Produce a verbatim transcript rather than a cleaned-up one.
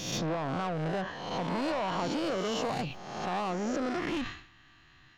希望。那我们的好朋友、好听友都说，哎，曹老师怎么都可以